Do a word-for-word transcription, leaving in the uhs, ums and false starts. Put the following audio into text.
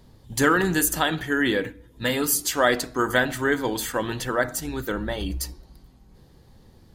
During this time period, males try to prevent rivals from interacting with their mate.